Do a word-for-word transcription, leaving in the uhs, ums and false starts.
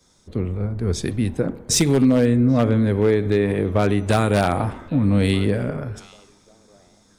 Deosebită. Sigur, noi nu avem nevoie de validarea unui